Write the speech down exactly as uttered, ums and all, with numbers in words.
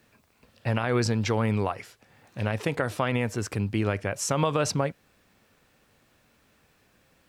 and I was enjoying life. And I think our finances can be like that. Some of us might